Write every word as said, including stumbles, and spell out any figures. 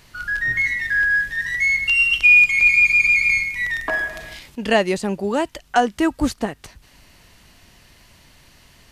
Ràdio Sant Cugat, al teu costat.